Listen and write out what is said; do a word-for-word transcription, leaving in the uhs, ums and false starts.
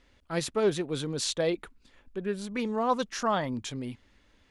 I suppose it was a mistake, but it has been rather trying to me.